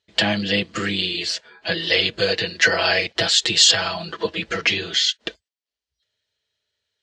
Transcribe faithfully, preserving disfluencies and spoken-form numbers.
Time they breathe, a labored and dry, dusty sound will be produced.